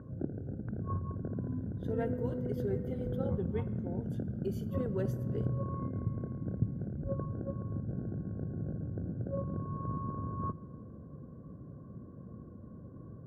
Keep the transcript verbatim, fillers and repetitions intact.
Sur la côte et sur les territoires de Bridport est situé West Bay.